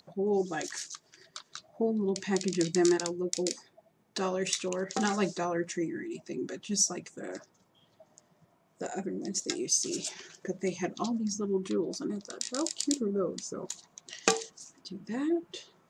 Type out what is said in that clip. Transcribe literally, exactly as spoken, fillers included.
whole like whole little package of them at a local dollar store. Not like Dollar Tree or anything, but just like the the other ones that you see. But they had all these little jewels, and I thought, how cute are those? So do that.